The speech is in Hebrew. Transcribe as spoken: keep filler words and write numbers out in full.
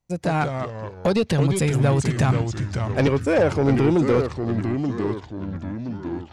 אז אתה עוד יותר מוצא הזדהות איתם. אני רוצה, אנחנו מדברים על דעות.